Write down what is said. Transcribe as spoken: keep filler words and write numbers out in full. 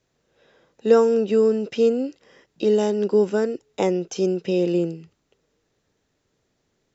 Leong Yoon Pin Elangovan and Tin Pei Ling